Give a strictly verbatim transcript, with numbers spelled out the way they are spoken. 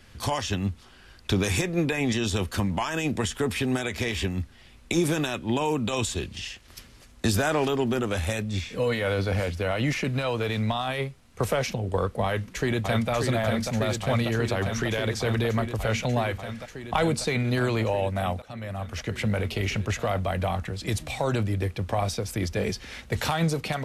Caution to the hidden dangers of combining prescription medication, even at low dosage. Is that a little bit of a hedge? Oh, yeah, there's a hedge there. You should know that in my professional work, where I treated ten thousand addicts in the last twenty years, I treat addicts every day of my professional life, I would say nearly all now come in on prescription medication prescribed by doctors. It's part of the addictive process these days. The kinds of chemicals